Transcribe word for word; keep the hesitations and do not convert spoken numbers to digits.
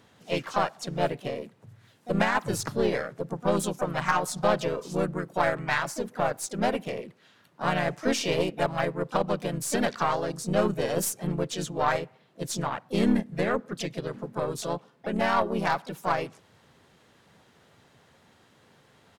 a cut to Medicaid. The math is clear. The proposal from the House budget would require massive cuts to Medicaid. And I appreciate that my Republican Senate colleagues know this, and which is why it's not in their particular proposal, but now we have to fight